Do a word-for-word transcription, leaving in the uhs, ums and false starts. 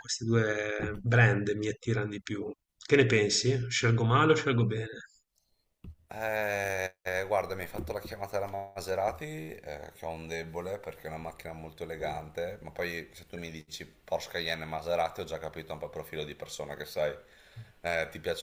questi due brand mi attirano di più. Che ne pensi? Scelgo male o scelgo bene? Eh, eh, guarda, mi hai fatto la chiamata alla Maserati, eh, che ho un debole perché è una macchina molto elegante, ma poi se tu mi dici Porsche Cayenne e Maserati ho già capito un po' il profilo di persona che sei. Eh, ti piace